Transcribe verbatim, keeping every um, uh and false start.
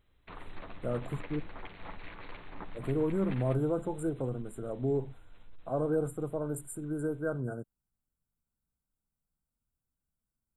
Ya kutu Atari oynuyorum. Mario'dan çok zevk alırım mesela. Bu araba yarışları falan eskisi gibi zevk vermiyor yani.